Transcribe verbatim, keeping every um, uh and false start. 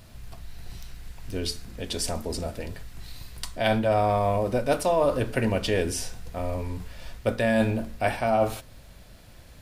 there's it just samples nothing. And uh, that, that's all it pretty much is. Um, but then I have